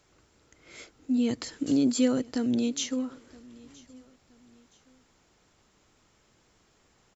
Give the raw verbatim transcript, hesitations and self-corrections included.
нет, мне делать там нечего